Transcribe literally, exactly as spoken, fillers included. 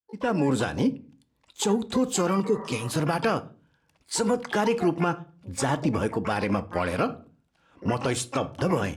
पिता मुर्जानी चौथो चरणको क्यान्सरबाट चमत्कारिक रूपमा जाति भएको बारेमा पढेर म त स्तब्ध भएँ।